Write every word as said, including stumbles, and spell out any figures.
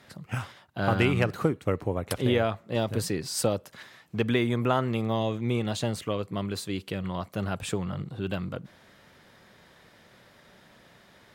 Liksom. Ja. ja, det är helt sjukt vad det påverkar fler. Ja, ja, precis. Så att det blir ju en blandning av mina känslor av att man blir sviken och att den här personen, hur den